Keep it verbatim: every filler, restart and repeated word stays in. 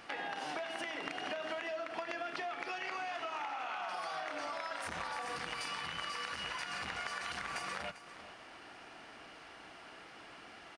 Merci d'applaudir le premier vainqueur, Connie Webb.